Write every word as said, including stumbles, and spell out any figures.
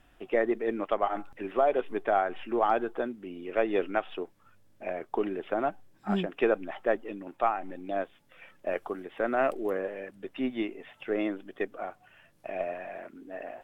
الحكايه دي بانه طبعا الفيروس بتاع الفلو عاده بيغير نفسه آه كل سنه، عشان كده بنحتاج انه نطعم الناس آه كل سنه، وبتيجي سترينز بتبقى آه